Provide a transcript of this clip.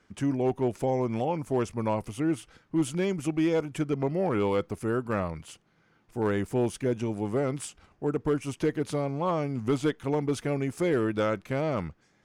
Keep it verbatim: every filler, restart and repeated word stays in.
two local fallen law enforcement officers whose names will be added to the memorial at the fairgrounds. For a full schedule of events or to purchase tickets online, visit columbus county fair dot com.